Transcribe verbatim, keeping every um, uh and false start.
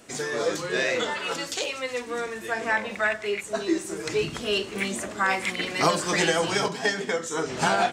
He just came in the room and said happy birthday to me with this big cake and he surprised me. And then I was looking at Will, baby. I'm sorry.